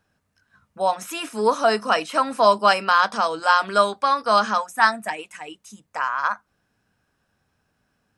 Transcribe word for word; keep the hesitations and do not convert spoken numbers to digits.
黃師傅去葵涌貨櫃碼頭南路幫個後生仔睇跌打